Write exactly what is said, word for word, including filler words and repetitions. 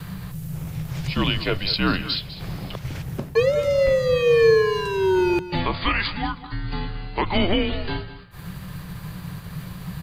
Surely you can't be serious. I finish work, I go home,